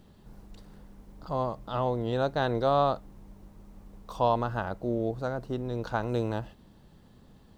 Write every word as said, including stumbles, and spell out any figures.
เอาเอาอย่างนี้แล้วกันก็คอมาหากูสักอาทิตย์หนึ่งครั้งหนึ่งนะ